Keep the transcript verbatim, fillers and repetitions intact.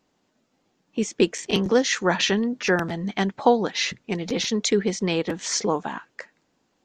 He speaks English, Russian, German and Polish, in addition to his native Slovak.